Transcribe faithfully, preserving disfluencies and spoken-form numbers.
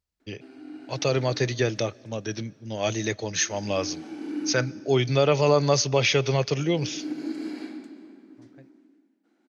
E, Atari Materi geldi aklıma, dedim bunu Ali ile konuşmam lazım. Sen oyunlara falan nasıl başladın hatırlıyor musun? Kanka